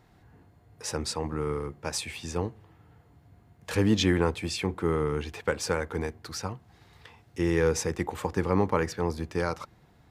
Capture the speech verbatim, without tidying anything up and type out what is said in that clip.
Ça me semble pas suffisant. Très vite, j'ai eu l'intuition que j'étais pas le seul à connaître tout ça. Et euh, ça a été conforté vraiment par l'expérience du théâtre.